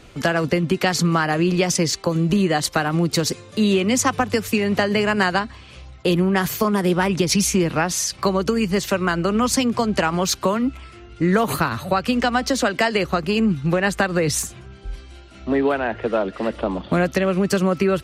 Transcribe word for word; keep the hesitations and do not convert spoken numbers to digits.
Encontrar auténticas maravillas escondidas para muchos. Y en esa parte occidental de Granada, en una zona de valles y sierras, como tú dices, Fernando, nos encontramos con Loja. Joaquín Camacho, su alcalde. Joaquín, buenas tardes. Muy buenas, ¿qué tal? ¿Cómo estamos? Bueno, tenemos muchos motivos